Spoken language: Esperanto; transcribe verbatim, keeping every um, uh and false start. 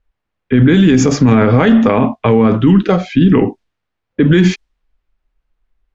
Eble li estas malrajta aŭ adulta filo. Eble